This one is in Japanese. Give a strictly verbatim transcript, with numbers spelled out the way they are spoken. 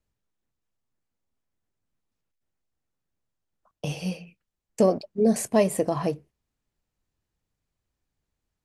えーと、どんなスパイスが入って、